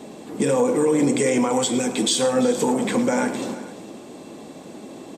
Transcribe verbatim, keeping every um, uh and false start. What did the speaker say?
You know, early in the game, I wasn't that concerned. I thought we'd come back.